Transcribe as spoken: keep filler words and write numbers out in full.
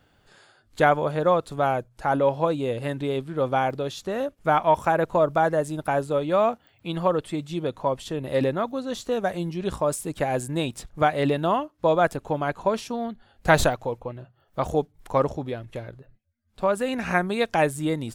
جواهرات و طلاهای هنری ایوری رو ورداشته و آخر کار بعد از این قضایا اینها رو توی جیب کاپشن النا گذاشته و اینجوری خواسته که از نیت و النا بابت کمک هاشون تشکر کنه و خب کار خوبی هم کرده. تازه این همه قضیه نیست.